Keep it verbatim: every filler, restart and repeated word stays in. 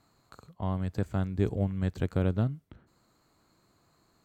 Ahmet Efendi on metrekareden